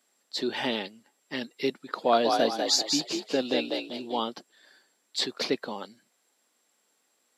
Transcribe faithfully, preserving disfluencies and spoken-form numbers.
to hang, and it requires that you speak the link you want to click on.